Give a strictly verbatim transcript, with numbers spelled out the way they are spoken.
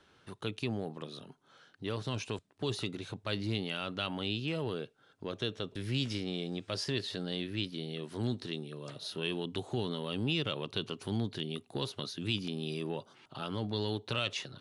Каким образом? Дело в том, что после грехопадения Адама и Евы вот это видение, непосредственное видение внутреннего своего духовного мира, вот этот внутренний космос, видение его, оно было утрачено.